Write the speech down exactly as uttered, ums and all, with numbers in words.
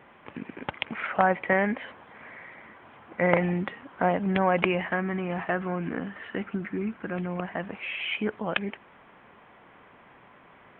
five tens, and I have no idea how many I have on the secondary, but I know I have a shitload.